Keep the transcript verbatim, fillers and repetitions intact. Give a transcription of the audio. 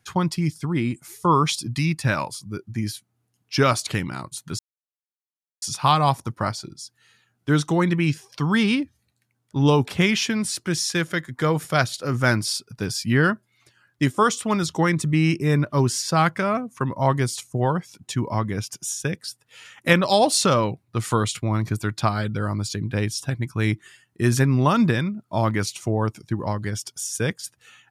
twenty-three first details. That these just came out. So this, this is hot off the presses. There's going to be three location-specific GoFest events this year. The first one is going to be in Osaka from August fourth to August sixth. And also the first one, because they're tied, they're on the same dates technically, is in London, August fourth through August sixth.